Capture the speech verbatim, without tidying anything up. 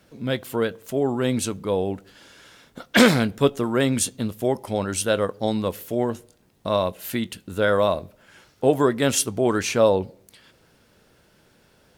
Make for it four rings of gold, and put the rings in the four corners that are on the four uh, feet thereof. Over against the border shall